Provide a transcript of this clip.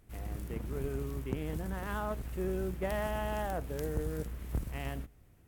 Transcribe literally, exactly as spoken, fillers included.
and they rode in and out together, and